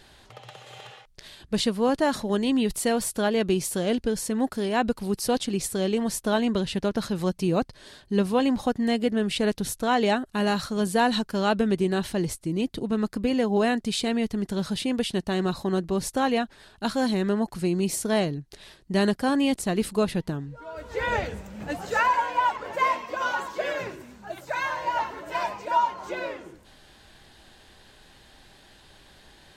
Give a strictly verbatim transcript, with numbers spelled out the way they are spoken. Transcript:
בשבועות האחרונים יוצאי אוסטרליה בישראל פרסמו קריאה בקבוצות של ישראלים אוסטרלים ברשתות החברתיות לבוא למחות נגד ממשלת אוסטרליה על ההכרזה על הכרה במדינה פלסטינית ובמקביל אירועי אנטישמיות המתרחשים בשנתיים האחרונות באוסטרליה, אחריהם הם עוקבים מישראל. דנה קרני יצא לפגוש אותם.